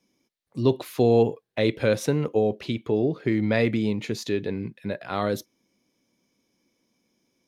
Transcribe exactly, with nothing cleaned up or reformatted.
look for a person or people who may be interested in, and are as